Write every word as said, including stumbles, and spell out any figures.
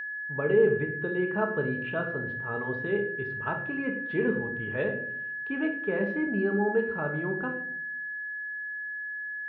बड़े वित्त लेखा परीक्षा संस्थानों से इस बात के लिए चिढ़ होती है कि वे कैसे नियमों में खामियों का